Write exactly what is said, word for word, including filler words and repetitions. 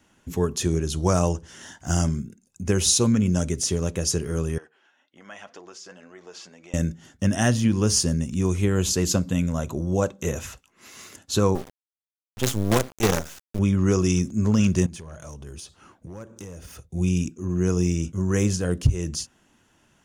forward to it as well. Um, there's so many nuggets here. Like I said earlier, you might have to listen and re-listen again. And as you listen, you'll hear us say something like, what if? So just what if we really leaned into our elders? What if we really raised our kids